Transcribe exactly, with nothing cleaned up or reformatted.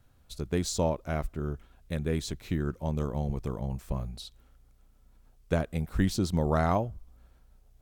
that they sought after and they secured on their own with their own funds. That increases morale.